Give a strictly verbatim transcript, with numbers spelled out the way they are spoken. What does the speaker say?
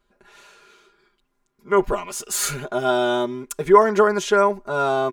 No promises. Um, if you are enjoying the show, uh,